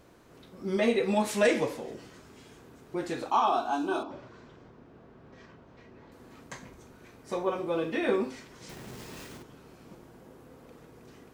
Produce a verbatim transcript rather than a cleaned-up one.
made it more flavorful, which is odd, I know. So what I'm going to do